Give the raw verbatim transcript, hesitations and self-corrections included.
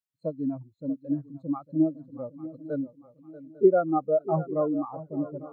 ሰዲናኩም ሰማዕትና ዝክብራት መቀጠል ኢራንና በአህጉራዊ ማዕቀፍ